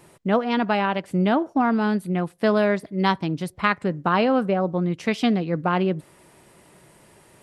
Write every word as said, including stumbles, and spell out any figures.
No antibiotics, no hormones, no fillers, nothing. Just packed with bioavailable nutrition that your body absorbs.